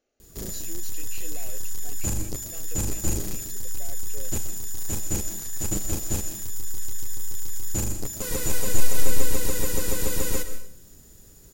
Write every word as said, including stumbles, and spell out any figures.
was used to chill out, contribute fundamentally to the character of